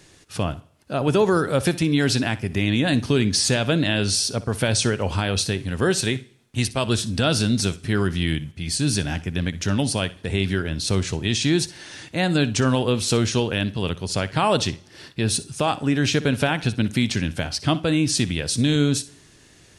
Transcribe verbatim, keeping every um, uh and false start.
fun. Uh, with over uh, fifteen years in academia, including seven as a professor at Ohio State University, he's published dozens of peer-reviewed pieces in academic journals like Behavior and Social Issues and the Journal of Social and Political Psychology. His thought leadership, in fact, has been featured in Fast Company, C B S News,